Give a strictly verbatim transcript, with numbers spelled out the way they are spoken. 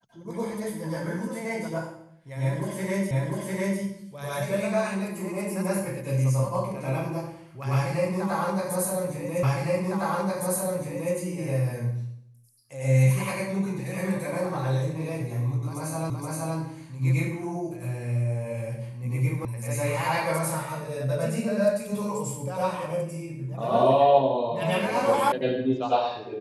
نروح هناك نعمل نروح نادي بقى، يعني نروح في نادي يعني نروح في نادي وهتلاقي بقى هناك في النادي ناس بتظبطوا الكلام ده، وهتلاقي ان انت عندك مثلا في النادي وهتلاقي ان انت عندك مثلا في النادي آه آه في حاجات ممكن تتعمل كمان مع العيد ميلاد. يعني ممكن مثلا مثلا نجيب له آه نجيب له زي حاجه مثلا بديله ده تيجي ترقص وبتاع الحاجات دي اه نعملها له حاجه دي صح